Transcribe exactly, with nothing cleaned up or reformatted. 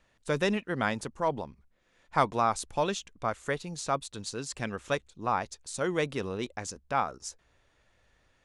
though then it remains a problem. How glass polished by fretting substances can reflect light so regularly as it does.